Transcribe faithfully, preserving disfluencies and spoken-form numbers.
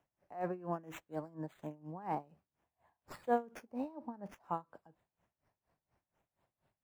everyone is feeling the same way. So today I want to talk